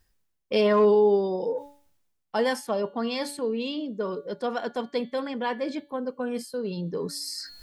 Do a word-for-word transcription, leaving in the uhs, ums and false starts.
Eu, olha só, eu conheço o Windows, eu tô, eu tô tentando lembrar desde quando eu conheço o Windows.